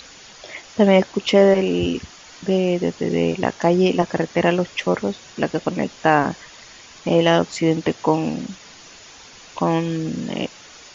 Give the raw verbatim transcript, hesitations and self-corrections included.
También escuché del, de, de, de, de la calle, la carretera Los Chorros, la que conecta el occidente con, con eh,